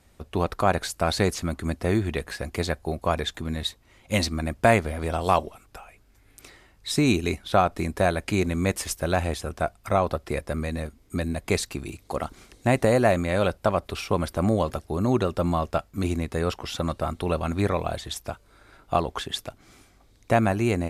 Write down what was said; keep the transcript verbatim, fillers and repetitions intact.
tuhatkahdeksansataaseitsemänkymmentäyhdeksän kesäkuun kahdeskymmenesensimmäinen päivä ja vielä lauantai. Siili saatiin täällä kiinni metsästä läheiseltä rautatietä mene, mennä keskiviikkona. Näitä eläimiä ei ole tavattu Suomesta muualta kuin Uudeltamaalta, mihin niitä joskus sanotaan tulevan virolaisista aluksista. Tämä lienee